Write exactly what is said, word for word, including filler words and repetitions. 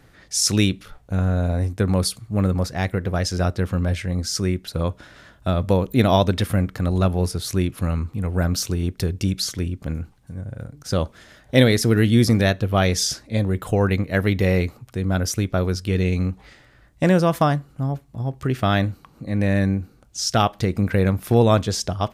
sleep. Uh, I think they're most one of the most accurate devices out there for measuring sleep. So uh, both, you know, all the different kind of levels of sleep from, you know, R E M sleep to deep sleep. And uh, so anyway, so we were using that device and recording every day the amount of sleep I was getting, and it was all fine, all all pretty fine. And then stopped taking kratom, full on just stopped.